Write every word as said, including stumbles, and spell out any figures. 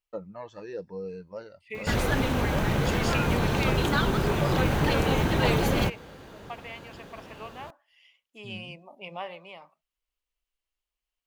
No lo sabía, pues vaya. Sí, sí, también muy bueno. Sí, sí, yo hice un par de años en Barcelona y, mm. y madre mía.